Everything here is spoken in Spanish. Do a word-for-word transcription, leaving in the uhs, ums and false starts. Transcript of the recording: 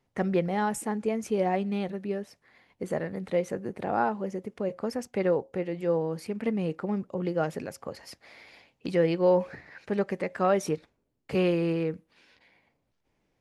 También me da bastante ansiedad y nervios estar en entrevistas de trabajo, ese tipo de cosas, pero, pero yo siempre me he como obligado a hacer las cosas. Y yo digo, pues lo que te acabo de decir, que